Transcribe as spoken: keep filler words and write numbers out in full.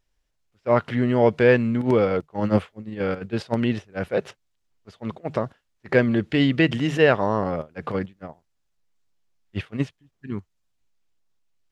Il faut savoir que l'Union européenne, nous, euh, quand on en fournit euh, deux cent mille, c'est la fête. Il faut se rendre compte, hein. C'est quand même le P I B de l'Isère, hein, euh, la Corée du Nord. Ils fournissent plus que nous.